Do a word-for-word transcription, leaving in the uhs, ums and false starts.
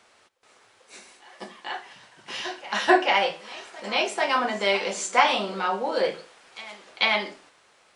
Okay, the next thing I'm going to do is stain my wood. And